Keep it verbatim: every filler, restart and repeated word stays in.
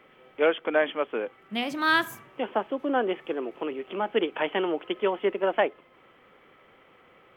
よろしくお願いします。お願いします。では早速なんですけれども、この雪まつり開催の目的を教えてください。